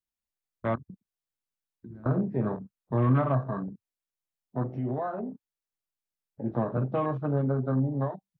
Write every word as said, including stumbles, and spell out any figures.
Claro, claramente no, por una razón. Porque igual, el conocer todos los elementos del mundo